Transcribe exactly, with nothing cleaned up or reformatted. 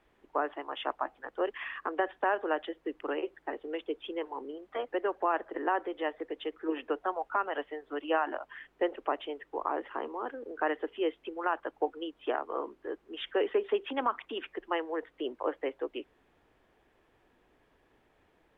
cu Alzheimer și aparținători. Am dat startul acestui proiect, care se numește Ține-mă minte. Pe de o parte, la D G A S P C Cluj dotăm o cameră senzorială pentru pacienți cu Alzheimer, în care să fie stimulată cogniția, mișcări, să-i, să-i ținem activi cât mai mult timp. Ăsta este obiectul.